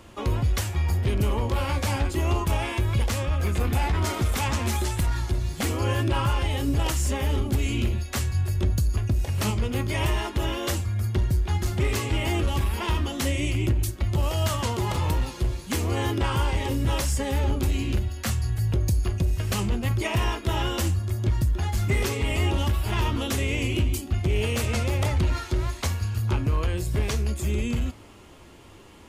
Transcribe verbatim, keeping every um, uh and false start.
You know I got your back. As a matter of fact, you and I and us and we coming together, being a family. Oh, you and I and us and we coming together, being a family. Yeah, I know it's been too